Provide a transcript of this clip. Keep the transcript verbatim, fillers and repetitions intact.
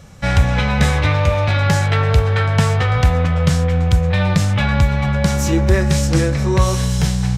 Тебе светло